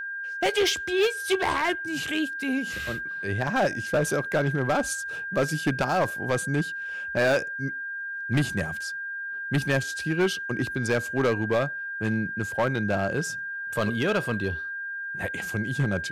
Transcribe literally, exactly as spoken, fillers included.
Ja, du spielst überhaupt nicht richtig. Und ja, ich weiß ja auch gar nicht mehr was, was ich hier darf und was nicht. Naja, m- mich nervt's. Mich nervt's tierisch und ich bin sehr froh darüber, wenn eine Freundin da ist. Von ihr oder von dir? Na, von ihr natürlich.